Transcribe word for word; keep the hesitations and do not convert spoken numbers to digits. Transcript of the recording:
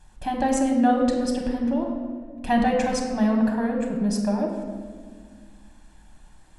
Can't I say no to Mister Pendrell? Can't I trust my own courage with Miss Garth?